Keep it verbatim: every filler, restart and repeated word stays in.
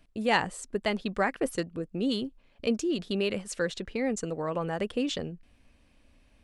Yes, but then he breakfasted with me. Indeed, he made it his first appearance in the world on that occasion.